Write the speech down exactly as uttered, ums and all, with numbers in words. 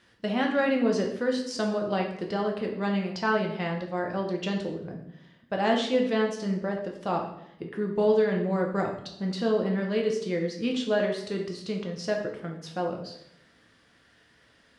The handwriting was at first somewhat like the delicate running Italian hand of our elder gentlewomen, but as she advanced in breadth of thought, it grew bolder and more abrupt, until, in her latest years, each letter stood distinct and separate from its fellows.